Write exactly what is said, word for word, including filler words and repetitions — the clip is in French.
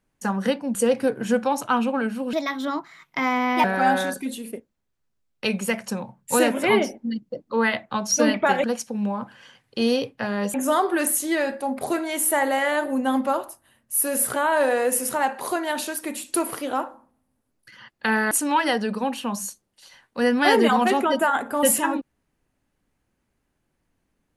Ça me récompense. C'est vrai que je pense un jour, le jour où j'ai de l'argent. La première euh, chose que tu fais. Exactement. C'est Honnête, en toute vrai. honnêteté. Ouais, en toute Donc, honnêteté. par Complexe pour moi. Et euh, exemple, si euh, ton premier salaire ou n'importe, ce sera, euh, ce sera la première chose que tu t'offriras. euh, honnêtement, il y a de grandes chances. Honnêtement, il y Ouais, a de mais en grandes fait, chances. quand Peut-être t'as un- quand peut-être c'est pas un...